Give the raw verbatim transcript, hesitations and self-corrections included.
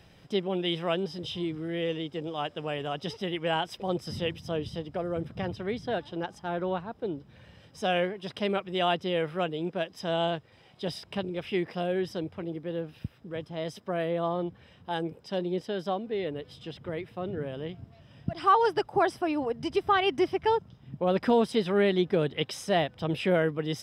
Did one of these runs and she really didn't like the way that I just did it without sponsorship, so she said, you've got to run for cancer research, and that's how it all happened. So I just came up with the idea of running, but uh, just cutting a few clothes and putting a bit of red hairspray on and turning into a zombie, and it's just great fun, really. But how was the course for you? Did you find it difficult? Well, the course is really good, except I'm sure everybody's